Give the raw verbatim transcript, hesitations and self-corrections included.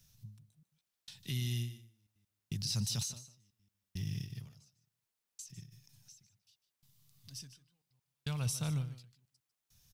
Et, et de sentir ça, et voilà, c'est, c'est gratifiant. C'est toujours d'ailleurs la salle.